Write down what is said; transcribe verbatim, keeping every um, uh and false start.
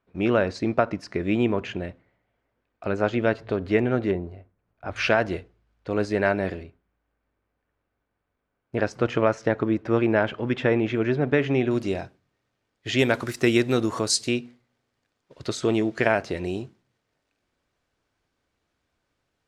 milé, sympatické, výnimočné, ale zažívať to dennodenne a všade, to lezie na nervy. Neraz to, čo vlastne akoby tvorí náš obyčajný život, že sme bežní ľudia. Žijeme akoby v tej jednoduchosti, o to sú oni ukrátení.